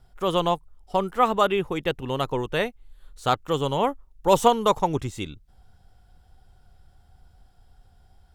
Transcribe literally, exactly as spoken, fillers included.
ছাত্ৰজনক সন্ত্ৰাসবাদীৰ সৈতে তুলনা কৰোঁতে ছাত্ৰজনৰ প্ৰচণ্ড খং উঠিছিল।